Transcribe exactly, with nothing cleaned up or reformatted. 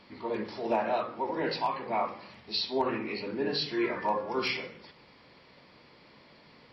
You go ahead and pull that up. What we're going to talk about this morning is a ministry above worship.